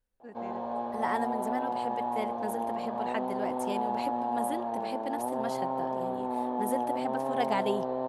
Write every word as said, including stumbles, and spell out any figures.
التالت. لا انا من زمان وبحب التالت، ما زلت بحبه لحد دلوقتي يعني، وبحب ما زلت بحب نفس المشهد ده يعني، ما زلت بحب اتفرج عليه.